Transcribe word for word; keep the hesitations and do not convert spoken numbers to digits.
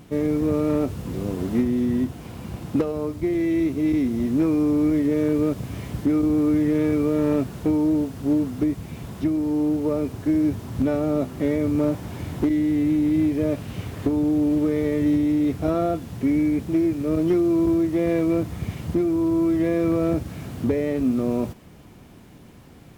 Dogi, dogi, nuyeva, nuyeva, ububi, juwaku, nahema, ira, uweri, hatu, no nuyeva, nuyeva, beno.